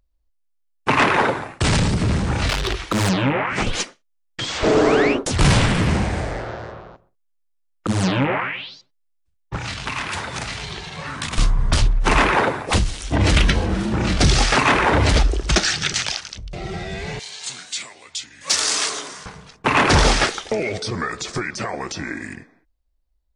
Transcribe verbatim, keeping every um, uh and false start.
Ultimate fatality.